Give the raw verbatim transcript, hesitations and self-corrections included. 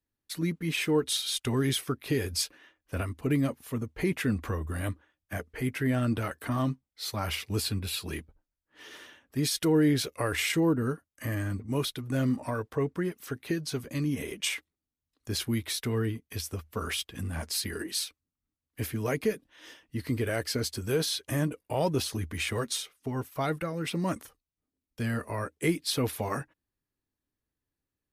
Sleepy Shorts Stories for Kids that I'm putting up for the patron program at patreon.com slash listen to sleep. These stories are shorter, and most of them are appropriate for kids of any age. This week's story is the first in that series. If you like it, you can get access to this and all the Sleepy Shorts for five dollars a month. There are eight so far.